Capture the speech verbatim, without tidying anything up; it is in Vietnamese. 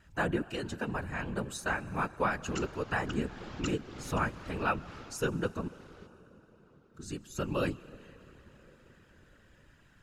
tạo điều kiện cho các mặt hàng nông sản hoa quả chủ lực của ta như mít, xoài, thanh long sớm được có dịp xuân mới.